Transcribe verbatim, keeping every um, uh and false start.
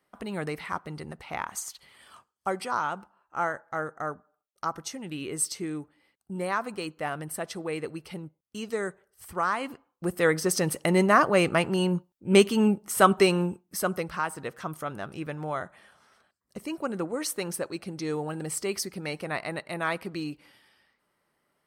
happening or they've happened in the past. Our job, our, our, our opportunity is to navigate them in such a way that we can either thrive with their existence. And in that way, it might mean making something, something positive come from them even more. I think one of the worst things that we can do, and one of the mistakes we can make, and I, and, and I could be